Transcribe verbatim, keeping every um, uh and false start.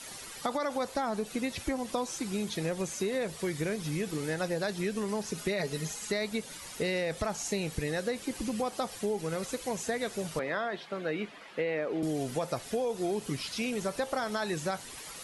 Agora, Gotardo, eu queria te perguntar o seguinte, né? Você foi grande ídolo, né? Na verdade, ídolo não se perde, ele segue é, para sempre, né? Da equipe do Botafogo, né? Você consegue acompanhar, estando aí, é, o Botafogo, outros times, até para analisar